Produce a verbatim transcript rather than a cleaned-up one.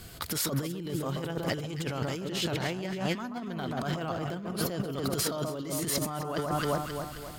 اقتصادي لظاهرة الهجرة غير الشرعية. معنا من القاهرة أيضا أستاذ الاقتصاد والاستثمار